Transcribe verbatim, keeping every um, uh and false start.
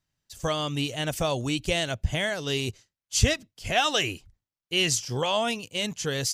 from the N F L weekend. Apparently, Chip Kelly is drawing interest